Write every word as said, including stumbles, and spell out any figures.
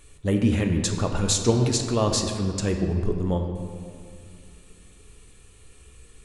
Lady Henry took up her strongest glasses from the table and put them on.